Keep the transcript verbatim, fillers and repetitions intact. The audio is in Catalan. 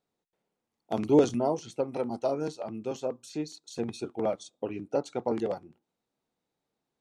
Ambdues naus estan rematades amb dos absis semicirculars, orientats cap al llevant.